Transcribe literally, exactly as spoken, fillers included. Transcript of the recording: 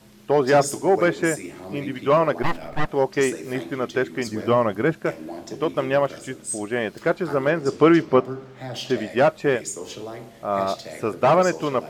Този автогол беше индивидуална грешка, която окей, наистина тежка индивидуална грешка, но Тотнъм нямаше чисто положение. Така че за мен за първи път се видя, че а, създаването на